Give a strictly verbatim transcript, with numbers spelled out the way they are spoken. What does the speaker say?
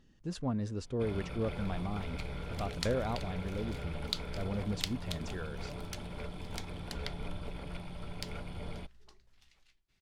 This one is the story which grew up in my mind about the bare outline related to me by one of Miss Wutan's hearers.